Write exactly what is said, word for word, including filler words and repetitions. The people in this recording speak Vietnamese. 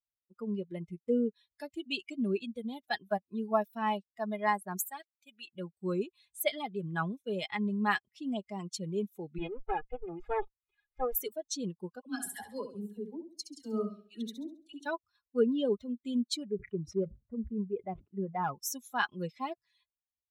Công nghiệp lần thứ tư, các thiết bị kết nối Internet vạn vật như Wi-Fi, camera giám sát, thiết bị đầu cuối sẽ là điểm nóng về an ninh mạng khi ngày càng trở nên phổ biến và kết nối rộng. Theo sự phát triển của các mạng xã hội như Facebook, Twitter, YouTube, TikTok, với nhiều thông tin chưa được kiểm duyệt, thông tin bịa đặt, lừa đảo, xúc phạm người khác,